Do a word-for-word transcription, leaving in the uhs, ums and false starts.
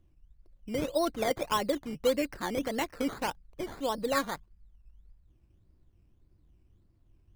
में होटलै च आर्डर कीते दे खाने कन्नै खुश हा। एह् सोआदला हा।